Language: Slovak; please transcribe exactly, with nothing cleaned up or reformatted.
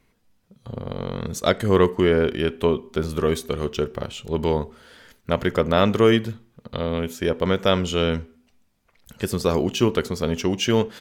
z akého roku je, je to ten zdroj, z ktorého čerpáš. Lebo napríklad na Android si ja pamätám, že keď som sa ho učil, tak som sa niečo učil